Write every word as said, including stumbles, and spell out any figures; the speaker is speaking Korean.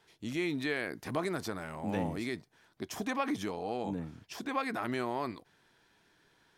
이게 이제 대박이 났잖아요. 네. 이게 초대박이죠. 네. 초대박이 나면